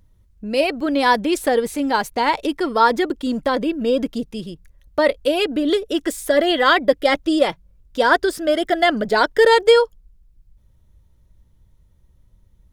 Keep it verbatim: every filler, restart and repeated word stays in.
में बुनयादी सर्विसिंग आस्तै इक वाजब कीमता दी मेद कीती ही, पर एह् बिल इक सरेराह् डकैती ऐ! क्या तुस मेरे कन्नै मजाक करा 'रदे ओ?